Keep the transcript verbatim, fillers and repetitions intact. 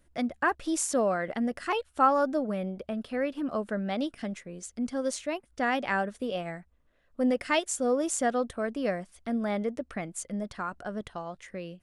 and up he soared, and the kite followed the wind and carried him over many countries until the strength died out of the air, when the kite slowly settled toward the earth and landed the prince in the top of a tall tree.